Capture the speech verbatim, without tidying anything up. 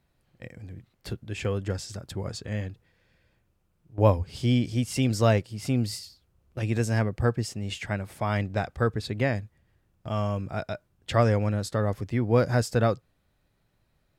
And to, the show addresses that to us. And whoa, he, he seems like he seems like he doesn't have a purpose, and he's trying to find that purpose again. Um, I, I, Charlie, I want to start off with you. What has stood out